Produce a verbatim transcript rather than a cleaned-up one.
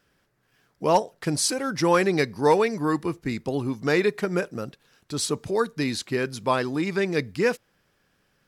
Well, consider joining a growing group of people who've made a commitment to support these kids by leaving a gift.